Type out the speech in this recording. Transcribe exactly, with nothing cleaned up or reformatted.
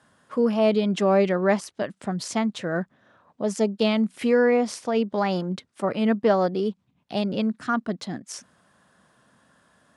who had enjoyed a respite from censure, was again furiously blamed for inability and incompetence.